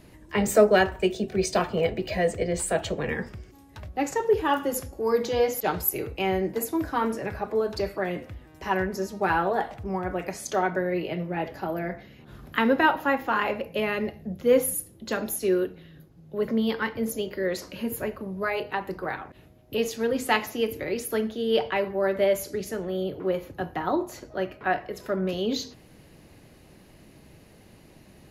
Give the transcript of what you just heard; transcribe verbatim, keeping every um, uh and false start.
I'm so glad that they keep restocking it because it is such a winner. Next up, we have this gorgeous jumpsuit, and this one comes in a couple of different patterns as well, more of like a strawberry and red color. I'm about five five, and this jumpsuit with me in sneakers hits like right at the ground. It's really sexy, it's very slinky. I wore this recently with a belt, like uh, it's from Mage.